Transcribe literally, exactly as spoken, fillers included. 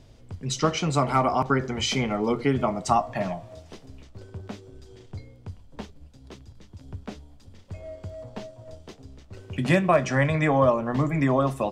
Instructions on how to operate the machine are located on the top panel. Begin by draining the oil and removing the oil filter.